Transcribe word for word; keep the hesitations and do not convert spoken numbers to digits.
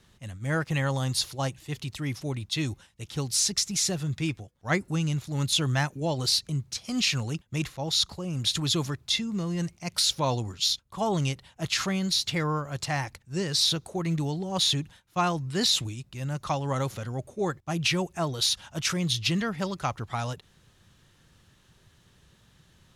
an American Airlines Flight fifty-three forty-two that killed sixty-seven people, right-wing influencer Matt Wallace intentionally made false claims to his over two million X followers, calling it a trans-terror attack. This, according to a lawsuit filed this week in a Colorado federal court by Joe Ellis, a transgender helicopter pilot